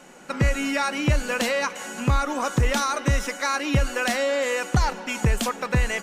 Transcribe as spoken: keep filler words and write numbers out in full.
मेरी यारी अल्लड़े मारू हथियार दे शिकारी अल्लड़े धरती ते सुटदे ने